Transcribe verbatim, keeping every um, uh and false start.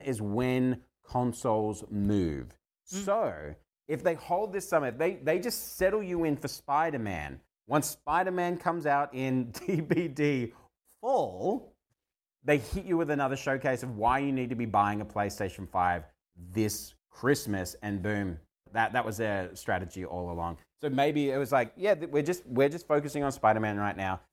is when consoles move. Mm. So if they hold this summer, they, they just settle you in for Spider-Man. Once Spider-Man comes out in D V D full, they hit you with another showcase of why you need to be buying a PlayStation five this Christmas, and boom, that that was their strategy all along. So maybe it was like, yeah, we're just we're just focusing on Spider-Man right now.